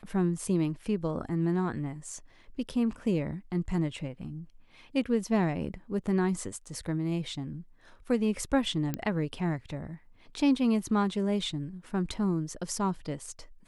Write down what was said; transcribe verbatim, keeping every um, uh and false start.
from seeming feeble and monotonous, became clear and penetrating. It was varied with the nicest discrimination, for the expression of every character, changing its modulation from tones of softest